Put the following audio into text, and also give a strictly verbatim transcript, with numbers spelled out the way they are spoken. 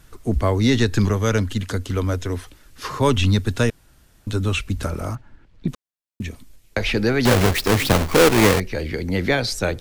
upał, jedzie tym rowerem kilka kilometrów, wchodzi, nie pytając do szpitala i jak się dowiedział, że ktoś tam chory, jakaś niewiasta,